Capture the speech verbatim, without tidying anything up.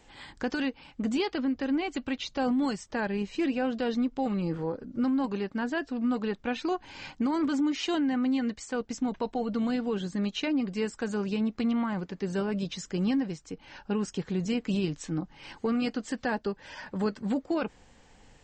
который где-то в интернете прочитал мой старый эфир, я уже даже не помню его, но много лет назад, много лет прошло, но он возмущённо мне написал письмо по поводу моего же замечания, где я сказал, я не понимаю вот этой зоологической ненависти русских людей к Ельцину. Он мне эту цитату вот в укор